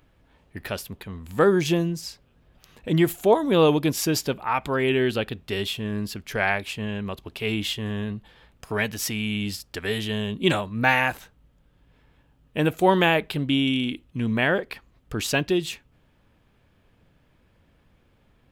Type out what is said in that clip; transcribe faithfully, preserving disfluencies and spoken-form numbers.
your custom conversions, and your formula will consist of operators like addition, subtraction, multiplication, parentheses, division, you know, math. And the format can be numeric, percentage,